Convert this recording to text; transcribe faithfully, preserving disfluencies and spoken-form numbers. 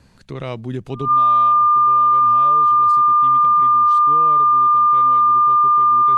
ktorá bude podobná ako bola v en há el, že vlastne tie týmy tam prídu už skôr, budú tam trénovať, budú pokope, budú testovať.